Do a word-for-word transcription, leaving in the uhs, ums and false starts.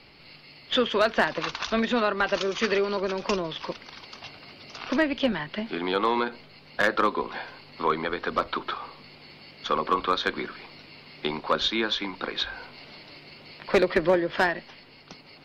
Su, su, alzatevi. Non mi sono armata per uccidere uno che non conosco. Come vi chiamate? Il mio nome è Drogone. Voi mi avete battuto. Sono pronto a seguirvi, in qualsiasi impresa. Quello che voglio fare